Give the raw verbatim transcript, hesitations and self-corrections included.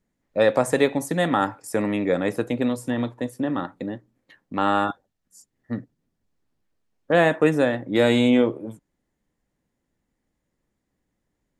É parceria com Cinemark, se eu não me engano. Aí você tem que ir no cinema que tem Cinemark, né? Mas. É, pois é. E aí eu.